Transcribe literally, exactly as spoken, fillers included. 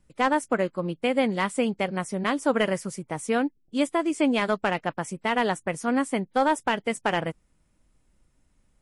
publicadas por el Comité de Enlace Internacional sobre Resucitación, y está diseñado para capacitar a las personas en todas partes para resucitar.